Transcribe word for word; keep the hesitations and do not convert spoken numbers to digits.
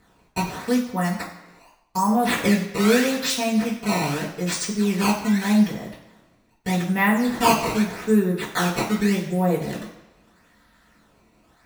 A quick one. Almost every changing car is to be recommended, and manufacturing crews are to be avoided.